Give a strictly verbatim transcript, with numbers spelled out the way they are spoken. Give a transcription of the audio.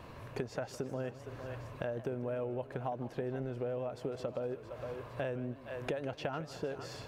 consistently, uh, doing well, working hard in training as well. That's what it's about, and getting your chance. It's